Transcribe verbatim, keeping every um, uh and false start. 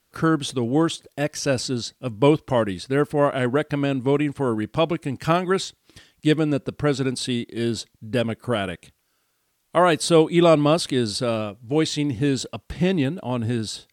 curbs the worst excesses of both parties. Therefore, I recommend voting for a Republican Congress, given that the presidency is Democratic. All right, so Elon Musk is uh, voicing his opinion on his